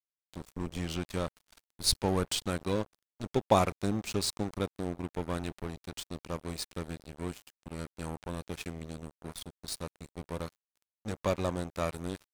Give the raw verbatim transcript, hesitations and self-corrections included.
ludzi życia społecznego, popartym przez konkretne ugrupowanie polityczne Prawo i Sprawiedliwość, które miało ponad osiem milionów głosów w ostatnich wyborach parlamentarnych.